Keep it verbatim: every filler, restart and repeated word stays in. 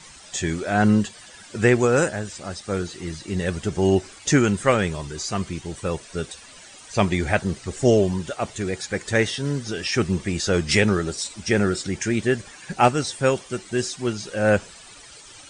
to, and there were, as I suppose is inevitable, to and froing on this. Some people felt that somebody who hadn't performed up to expectations shouldn't be so generous, generously treated. Others felt that this was uh,